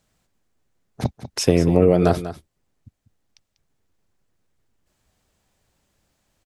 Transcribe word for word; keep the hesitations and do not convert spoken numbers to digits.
Sí, muy buena.